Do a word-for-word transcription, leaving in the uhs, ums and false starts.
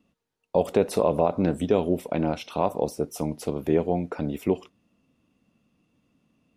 Auch der zu erwartende Widerruf einer Strafaussetzung zur Bewährung kann die Flucht